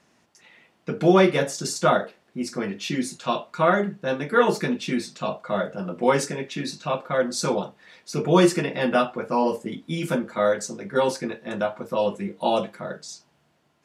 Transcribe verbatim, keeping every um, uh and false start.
The boy gets to start. He's going to choose the top card, then the girl's going to choose the top card, then the boy's going to choose the top card, and so on. So the boy's going to end up with all of the even cards, and the girl's going to end up with all of the odd cards.